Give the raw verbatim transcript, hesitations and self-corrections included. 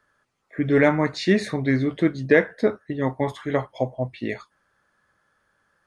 Plus de la moitié sont des autodidactes ayant construit leur propre empire.